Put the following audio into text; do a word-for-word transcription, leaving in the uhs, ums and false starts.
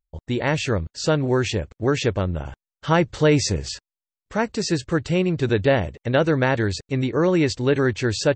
The ashram, sun worship, worship on the high places, practices pertaining to the dead, and other matters. In the earliest literature such